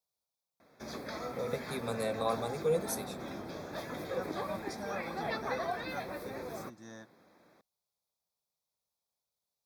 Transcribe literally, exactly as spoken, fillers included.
ওটা কি মানে নরমালি করে দিছিস? যে